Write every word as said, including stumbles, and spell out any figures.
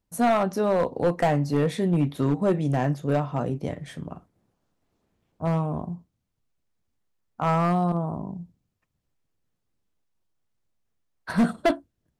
像就我感觉是女足会比男足要好一点，是吗？哦哦，